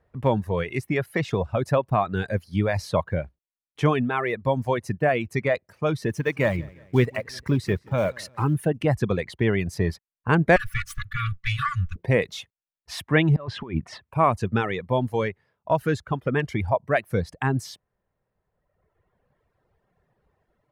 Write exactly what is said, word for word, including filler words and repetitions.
Bonvoy is the official hotel partner of U S Soccer. Join Marriott Bonvoy today to get closer to the game with exclusive perks, unforgettable experiences, and benefits that go beyond the pitch. Spring Hill Suites, part of Marriott Bonvoy, offers complimentary hot breakfast and